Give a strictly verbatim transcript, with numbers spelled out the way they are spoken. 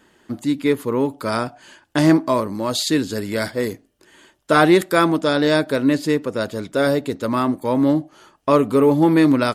سلامتی کے فروغ کا اہم اور مؤثر ذریعہ ہے۔ تاریخ کا مطالعہ کرنے سے پتہ چلتا ہے کہ تمام قوموں اور گروہوں میں ملاقات